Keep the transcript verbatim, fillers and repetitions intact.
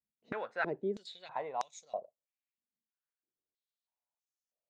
其实我这还第一次吃是海底捞吃到的。